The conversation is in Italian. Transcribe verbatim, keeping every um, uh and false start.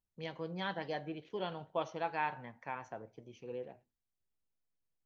Mia cognata che addirittura non cuoce la carne a casa perché dice che le